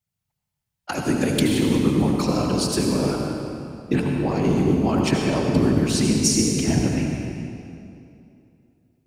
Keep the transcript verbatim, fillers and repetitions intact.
I think that gives you a little bit more clout as to, uh, you know, why you would want to check out Blur Your C N C Academy.